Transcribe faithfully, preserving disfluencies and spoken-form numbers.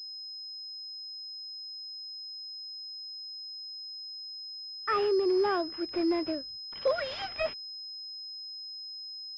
I am in love with another. Who is this?